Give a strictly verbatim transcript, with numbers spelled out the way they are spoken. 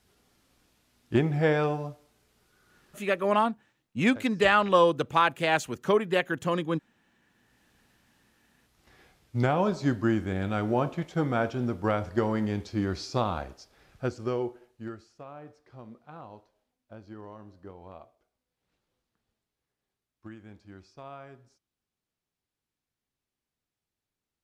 Inhale. If you got going on, you can download the podcast with Cody Decker, Tony Gwynn. Now as you breathe in, I want you to imagine the breath going into your sides, as though your sides come out as your arms go up. Breathe into your sides.